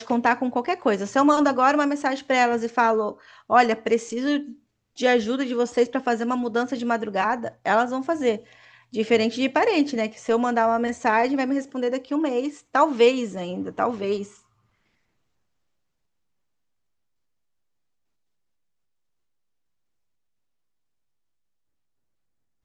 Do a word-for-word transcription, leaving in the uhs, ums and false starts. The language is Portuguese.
contar com qualquer coisa. Se eu mando agora uma mensagem para elas e falo, olha, preciso de ajuda de vocês para fazer uma mudança de madrugada, elas vão fazer. Diferente de parente, né? Que se eu mandar uma mensagem, vai me responder daqui a um mês. Talvez ainda, talvez.